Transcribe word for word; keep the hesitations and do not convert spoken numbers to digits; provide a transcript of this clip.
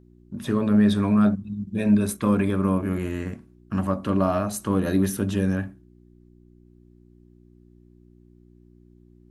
Secondo me sono una delle band storiche proprio che hanno fatto la storia di questo genere.